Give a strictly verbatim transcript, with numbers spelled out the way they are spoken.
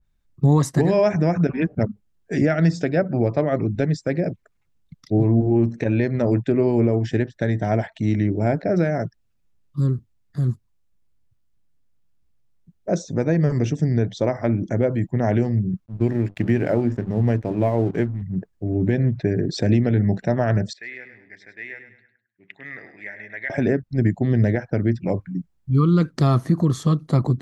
وهو استجاب. وهو واحده واحده بيفهم. يعني استجاب، هو طبعا قدامي استجاب. و- واتكلمنا، قلت له لو شربت تاني تعالى احكي لي، وهكذا يعني. حلو. حلو. بس فدايما بشوف ان بصراحه الاباء بيكون عليهم دور كبير قوي في ان هم يطلعوا ابن وبنت سليمه للمجتمع نفسيا وجسديا. وتكون يعني نجاح الابن بيكون من نجاح تربيه الاب ليه. بيقول لك في كورسات كنت